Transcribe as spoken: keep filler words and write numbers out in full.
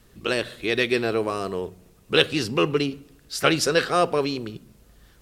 Blech je degenerováno, blechy zblblí, stali se nechápavými.